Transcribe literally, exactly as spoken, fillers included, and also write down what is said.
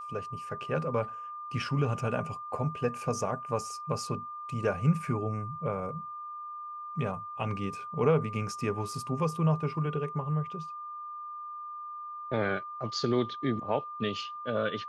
vielleicht nicht verkehrt, aber die Schule hat halt einfach komplett versagt, was, was so die Dahinführung äh, ja, angeht, oder? Wie ging es dir? Wusstest du, was du nach der Schule direkt machen möchtest? Äh, absolut überhaupt nicht. Äh, ich